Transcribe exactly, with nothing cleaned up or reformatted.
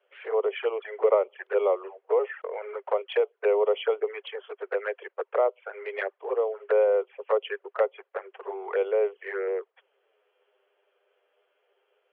și orășelul Singuranții de la Lugoj, un concept de orășel de o mie cinci sute de metri pătrați în miniatură, unde se face educație pentru elevi